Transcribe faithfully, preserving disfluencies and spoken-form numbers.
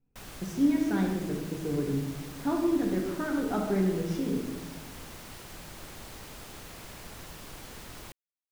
The senior scientist of the facility tells me that they're currently upgrading the machine.